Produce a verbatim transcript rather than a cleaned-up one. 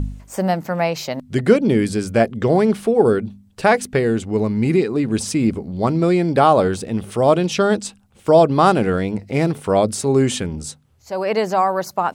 some information. The good news is that going forward, taxpayers will immediately receive one million dollars in fraud insurance, fraud monitoring, and fraud solutions. So it is our responsibility